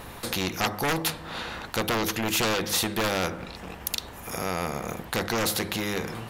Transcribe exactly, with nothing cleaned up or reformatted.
аккорд, который включает в себя э, как раз-таки